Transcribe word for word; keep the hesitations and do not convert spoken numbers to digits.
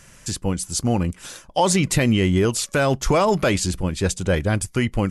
basis points this morning. Aussie ten-year yields fell twelve basis points yesterday, down to three point